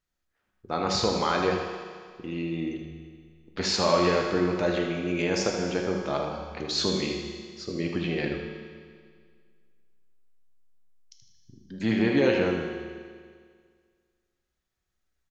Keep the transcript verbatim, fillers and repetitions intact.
lá na Somália e o pessoal ia perguntar de mim, ninguém ia saber onde é que eu tava, que eu sumi, sumi com o dinheiro. Viver viajando.